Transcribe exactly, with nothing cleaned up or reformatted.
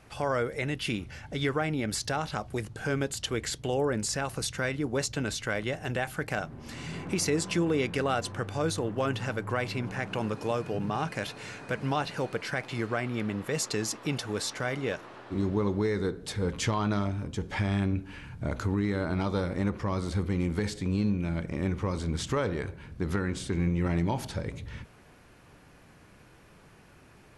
Toro Energy, a uranium startup with permits to explore in South Australia, Western Australia and Africa. He says Julia Gillard's proposal won't have a great impact on the global market, but might help attract uranium investors into Australia. You're well aware that uh, China, Japan, uh, Korea and other enterprises have been investing in uh, enterprises in Australia. They're very interested in uranium offtake.